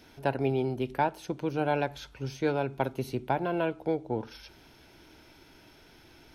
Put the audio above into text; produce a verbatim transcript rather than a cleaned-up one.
El termini indicat suposarà l'exclusió del participant en el concurs.